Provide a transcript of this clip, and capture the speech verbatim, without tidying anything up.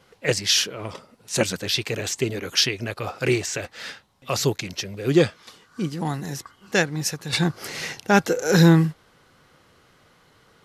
Ez is a szerzetesi keresztény örökségnek a része a szókincsünkbe, ugye? Így van, ez természetesen. Tehát